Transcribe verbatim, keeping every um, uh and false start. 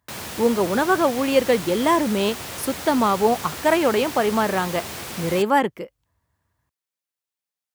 உங்க உணவக ஊழியர்கள் எல்லாருமே சுத்தமாவும் அக்கறையோடையும் பரிமாறுறாங்க. நிறைவா இருக்கு.